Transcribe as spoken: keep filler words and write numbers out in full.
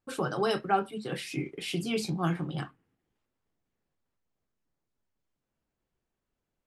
说的，我也不知道具体的实实际情况是什么样。